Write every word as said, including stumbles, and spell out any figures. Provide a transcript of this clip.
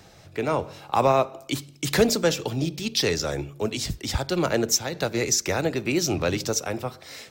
Genau, aber ich, ich könnte zum Beispiel auch nie D J sein. Und ich, ich hatte mal eine Zeit, da wäre ich es gerne gewesen, weil ich das einfach